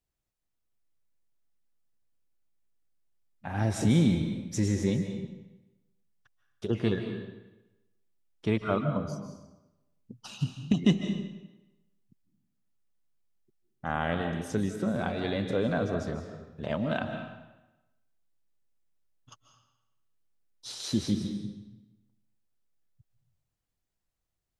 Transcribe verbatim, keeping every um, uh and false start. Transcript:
Ah, sí, sí, sí, sí. Quiero que, quiero que lo hagamos. Hágale, listo, listo. Ah, yo le entro de una, socio. Le una.